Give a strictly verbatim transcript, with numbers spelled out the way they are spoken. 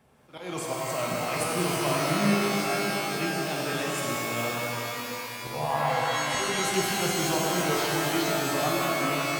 Nej, das war das einfach. Das war einer der letzten. Wow. Ich habe das Gefühl, dass wir so am Ende schon richtig gesagt haben.